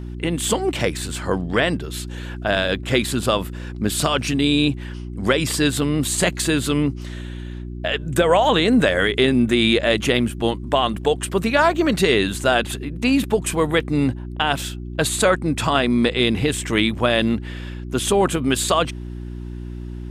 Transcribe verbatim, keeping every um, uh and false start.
in some cases, horrendous uh, cases of misogyny, racism, sexism. Uh, they're all in there in the uh, James Bond books, but the argument is that these books were written at a certain time in history when the sort of misogyny